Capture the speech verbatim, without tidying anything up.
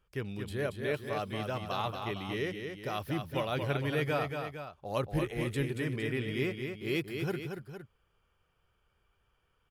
کہ مجھے اپنے خوابیدہ باغ کے لیے کافی بڑا گھر ملے گا، اور پھر ایجنٹ نے میرے لیے ایک گھر گھر گھر